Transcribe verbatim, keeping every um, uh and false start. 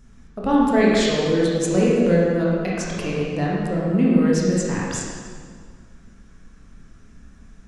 Upon Frank's shoulders was laid the burden of extricating them from numerous mishaps.